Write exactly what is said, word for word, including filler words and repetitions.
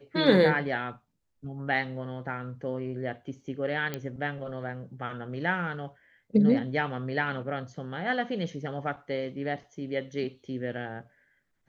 Qui in Mh. Italia non vengono tanto gli artisti coreani, se vengono ven- vanno a Milano, noi Mh-mh. andiamo a Milano, però insomma, e alla fine ci siamo fatte diversi viaggetti per,